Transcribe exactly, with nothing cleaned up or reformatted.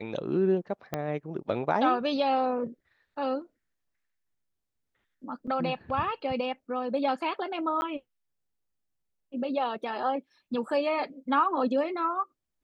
bạn nữ cấp hai cũng được bận váy. Rồi bây giờ ừ mặc đồ đẹp quá, trời đẹp rồi, bây giờ khác lắm em ơi. Bây giờ trời ơi, nhiều khi á, nó ngồi dưới nó